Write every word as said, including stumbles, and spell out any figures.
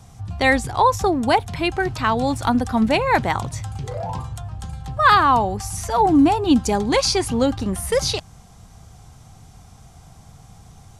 There's also wet paper towels on the conveyor belt. Wow, so many delicious-looking sushi.